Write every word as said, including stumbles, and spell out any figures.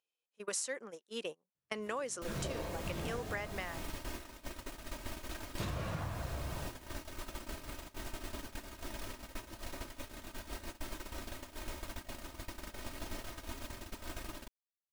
He was certainly eating, and noisily too, like an ill-bred man.